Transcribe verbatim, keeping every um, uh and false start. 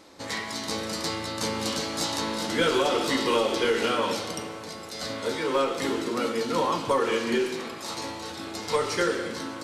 We got a lot of people out there now. I get a lot of people come at me, no, I'm part Indian, part Cherokee.